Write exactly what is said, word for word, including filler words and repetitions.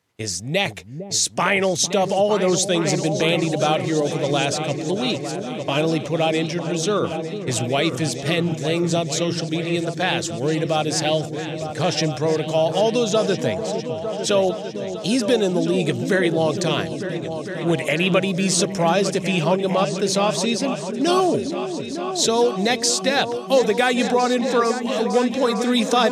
His neck, spinal stuff, all of those things have been bandied about here over the last couple of weeks. Finally put on injured reserve. His wife has penned things on social media in the past, worried about his health, concussion protocol, all those other things. So he's been in the league a very long time. Would anybody be surprised if he hung him up this offseason? No. So next step. Oh, the guy you brought in for a, a one point three five